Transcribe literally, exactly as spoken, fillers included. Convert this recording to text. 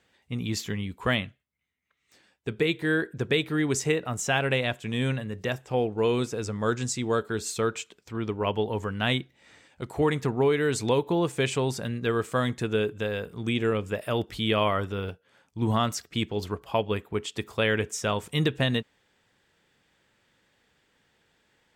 in eastern Ukraine. The baker, the bakery was hit on Saturday afternoon, and the death toll rose as emergency workers searched through the rubble overnight. According to Reuters, local officials, and they're referring to the, the leader of the L P R, the Luhansk People's Republic, which declared itself independent.